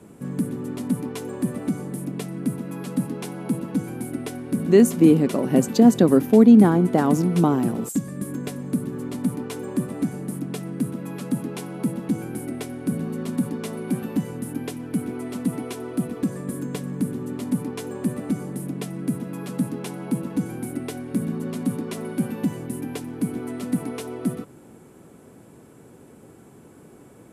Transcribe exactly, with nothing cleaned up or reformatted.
This vehicle has just over forty-nine thousand miles.